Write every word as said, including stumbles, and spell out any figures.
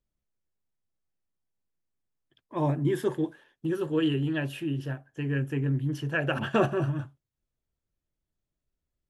哦，尼斯湖，尼斯湖也应该去一下，这个这个名气太大了。